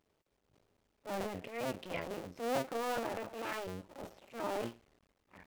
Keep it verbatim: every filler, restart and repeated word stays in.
Roedd y dreigiau'n ddwy gôl ar y blaen wrth droi, ac